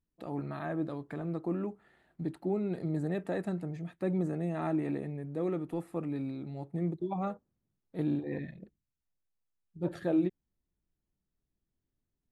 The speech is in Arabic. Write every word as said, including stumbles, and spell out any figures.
او المعابد او الكلام ده كله، بتكون الميزانية بتاعتها انت مش محتاج ميزانية عالية، لان الدولة بتوفر للمواطنين بتوعها ال- بتخليه